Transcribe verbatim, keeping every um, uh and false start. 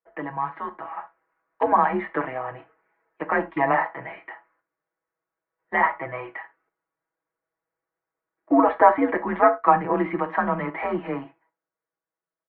ajattelemaan sotaa, omaa historiaani ja kaikkia lähteneitä. Lähteneitä. Kuulostaa siltä, kuin rakkaani olisivat sanoneet hei hei.